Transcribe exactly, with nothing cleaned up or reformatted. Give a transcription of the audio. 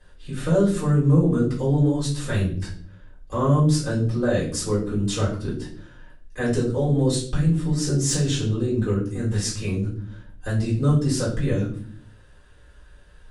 He felt for a moment almost faint. Arms and legs were contracted, and an almost painful sensation lingered in the skin and did not disappear.